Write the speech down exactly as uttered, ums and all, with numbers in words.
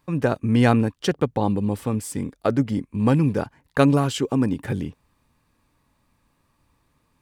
ꯃꯐꯝꯗ ꯃꯤꯌꯥꯝꯅ ꯆꯠꯄ ꯄꯥꯝꯕ ꯃꯐꯝꯁꯤꯡ ꯑꯗꯨꯒꯤ ꯃꯅꯨꯡꯗ ꯀꯪꯂꯥꯁꯨ ꯑꯃꯅꯤ ꯈꯜꯂꯤ꯫